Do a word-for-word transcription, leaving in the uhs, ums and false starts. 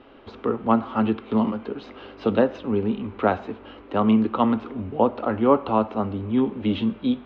per one hundred kilometers. So that's really impressive. Tell me in the comments what are your thoughts on the new Vision E